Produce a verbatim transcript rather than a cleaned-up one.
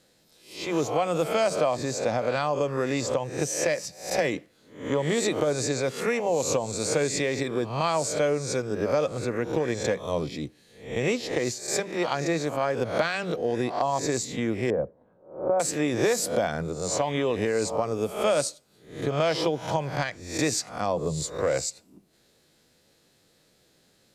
She was one of the first artists to have an album released on cassette tape. Your music bonuses are three more songs associated with milestones in the development of recording technology. In each case, simply identify the band or the artist you hear. Firstly, this band, and the song you'll hear is one of the first commercial compact disc albums pressed.